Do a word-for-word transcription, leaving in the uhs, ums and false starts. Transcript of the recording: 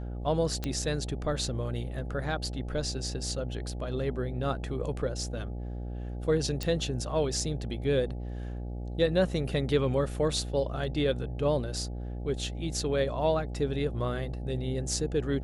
almost descends to parsimony, and perhaps depresses his subjects by laboring not to oppress them, for his intentions always seem to be good. Yet nothing can give a more forceful idea of the dullness which eats away all activity of mind than the insipid routine